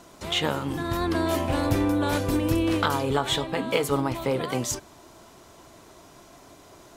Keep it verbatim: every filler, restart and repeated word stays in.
Chung. I love shopping. It's one of my favourite things.